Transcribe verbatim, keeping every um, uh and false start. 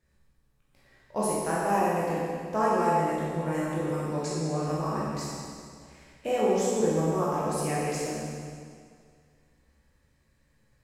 Osittain väärennetyn tai laimennetun hunajan turhan vuoksi muualta maailmasta. E U:n suurimman maatalousjärjestön